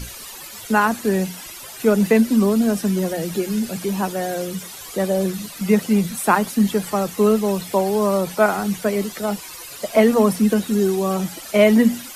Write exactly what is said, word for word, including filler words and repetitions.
snart øh, fjorten femten måneder, som vi har været igennem, og det har været, det har været virkelig sejt, synes jeg, fra både vores borgere, børn, forældre, alle vores idrætsudøvere, alle